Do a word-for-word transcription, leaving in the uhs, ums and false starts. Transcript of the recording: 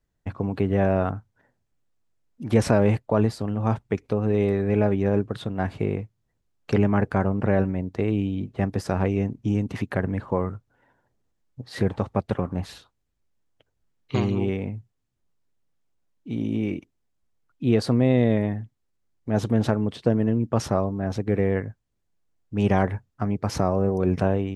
Es como que ya, ya sabes cuáles son los aspectos de, de la vida del personaje que le marcaron realmente y ya empezás a iden- identificar mejor ciertos patrones. Ujú. Eh, y, y eso me, me hace pensar mucho también en mi pasado, me hace querer mirar a mi pasado de vuelta